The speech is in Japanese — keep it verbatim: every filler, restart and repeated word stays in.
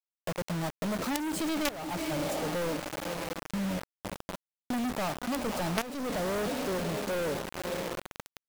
たこともあって、もう顔見知りではあったんですけど、うん、なんか猫ちゃん大丈夫だよっていうのと、